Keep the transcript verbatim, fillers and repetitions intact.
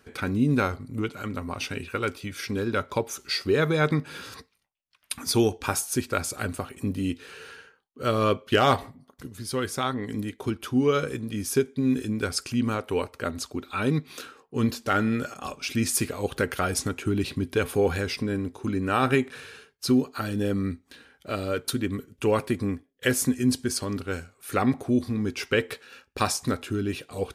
Tannin, da wird einem dann wahrscheinlich relativ schnell der Kopf schwer werden. So passt sich das einfach in die, äh, ja, wie soll ich sagen, in die Kultur, in die Sitten, in das Klima dort ganz gut ein. Und dann schließt sich auch der Kreis natürlich mit der vorherrschenden Kulinarik zu einem, äh, zu dem dortigen Essen, insbesondere Flammkuchen mit Speck, passt natürlich auch